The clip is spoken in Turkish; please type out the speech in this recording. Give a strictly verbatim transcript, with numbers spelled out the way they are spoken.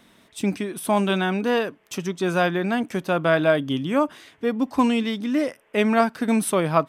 Çünkü son dönemde çocuk cezaevlerinden kötü haberler geliyor ve bu konuyla ilgili Emrah Kırımsoy hat